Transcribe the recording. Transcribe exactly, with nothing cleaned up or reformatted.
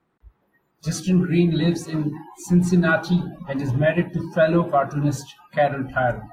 Justin Green lives in Cincinnati and is married to fellow cartoonist Carol Tyrrell.